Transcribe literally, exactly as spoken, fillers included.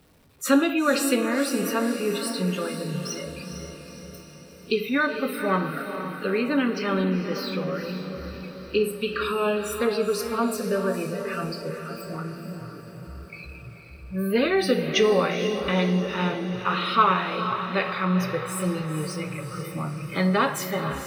Some of you are singers and some of you just enjoy the music. If you're a performer, the reason I'm telling you this story is because there's a responsibility that comes with performing. There's a joy and um, a high that comes with singing music and performing, and that's fabulous.